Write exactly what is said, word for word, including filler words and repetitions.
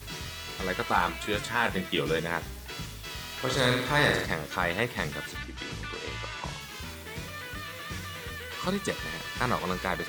อะไรก็ตามเชื้อชาติเป็นเกี่ยวเลยนะครับเพราะฉะนั้นถ้าอยากจะแข่งใครให้แข่งกับสถิติของตัวเองก็พอข้อที่เจ็ดนะฮะการออกกำลังกายเป็น